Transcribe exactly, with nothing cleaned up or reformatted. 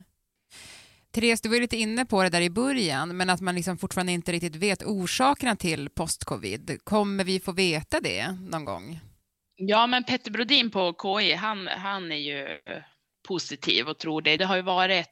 Therese, du var lite inne på det där i början, men att man liksom fortfarande inte riktigt vet orsakerna till post-covid. Kommer vi få veta det någon gång? Ja, men Petter Brodin på K I, han, han är ju positiv och tror det. Det har ju varit ett